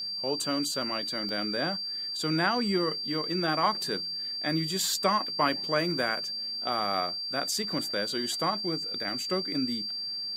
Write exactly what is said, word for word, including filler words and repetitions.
whole tone, semitone down there. So now you're you're in that octave, and you just start by playing that uh, that sequence there. So you start with a downstroke in the